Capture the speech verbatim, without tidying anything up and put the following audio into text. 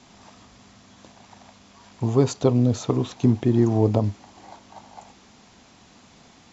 вестерны с русским переводом